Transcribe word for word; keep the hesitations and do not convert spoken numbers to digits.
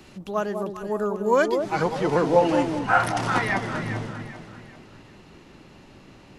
Blooded reporter would. I hope you were rolling.